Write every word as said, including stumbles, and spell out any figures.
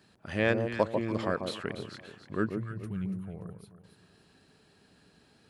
A hand plucking the harp strings, merging between chords.